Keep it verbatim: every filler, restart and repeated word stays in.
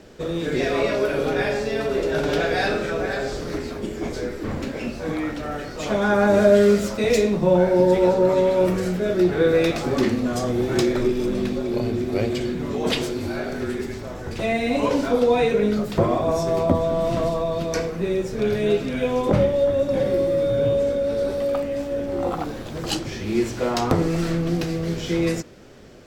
Charles came home very late one night, inquiring for his lady. She's gone, she's